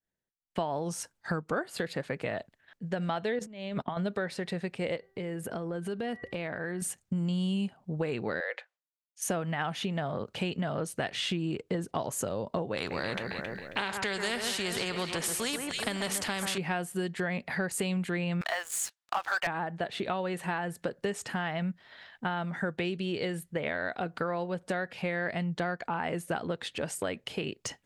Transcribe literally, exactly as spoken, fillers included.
falls her birth certificate. The mother's name on the birth certificate is Elizabeth Ayres Nee Wayward. So now she knows, Kate knows that she is also a wayward. After this, she is able to sleep, and this time she has the dream, her same dream as of her dad that she always has, but this time um, her baby is there, a girl with dark hair and dark eyes that looks just like Kate.